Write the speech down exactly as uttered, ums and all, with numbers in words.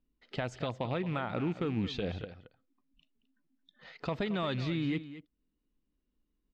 که از کافه های معروف بوشهره. کافه ناجی یک